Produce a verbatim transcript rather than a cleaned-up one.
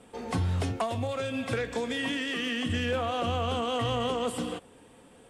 Amor entre comillas.